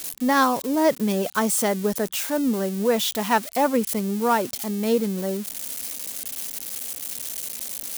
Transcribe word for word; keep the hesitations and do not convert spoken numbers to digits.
"Now let me," I said with a trembling wish to have everything right and maidenly.